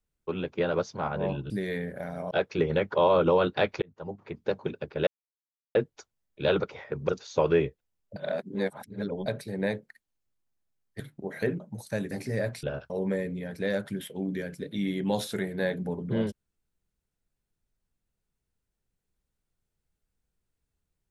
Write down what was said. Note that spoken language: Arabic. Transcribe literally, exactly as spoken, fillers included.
بقول لك ايه، انا بسمع عن اه ليه اه الاكل هناك، اه اللي هو الاكل انت ممكن تاكل اكلات اللي قلبك يحبها في السعوديه. آه، ليه لو اكل هناك وحلو مختلف، هتلاقي اكل لا. عماني، هتلاقي اكل سعودي، هتلاقي مصري هناك برضو. امم